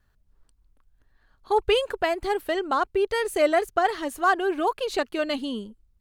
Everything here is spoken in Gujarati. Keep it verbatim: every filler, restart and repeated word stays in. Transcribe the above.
હું પિંક પેન્થર ફિલ્મમાં પીટર સેલર્સ પર હસવાનું રોકી શક્યો નહીં.